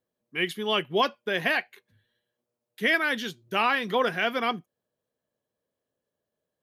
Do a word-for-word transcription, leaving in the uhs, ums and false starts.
Makes me like, what the heck? Can't I just die and go to heaven? I'm